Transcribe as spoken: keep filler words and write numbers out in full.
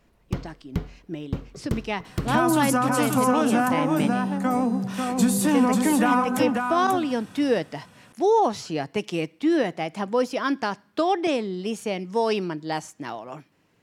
jotakin meille. Se on mikä laulain tulee eteenpäin menee. Hän tekee paljon työtä. Vuosia tekee työtä, että hän voisi antaa todellisen voiman läsnäolon.